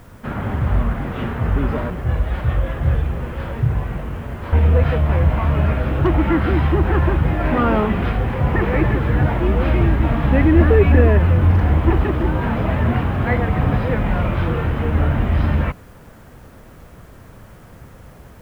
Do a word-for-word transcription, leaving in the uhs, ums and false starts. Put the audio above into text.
Who's on? Smile. They're gonna take that. I gotta get the ship now.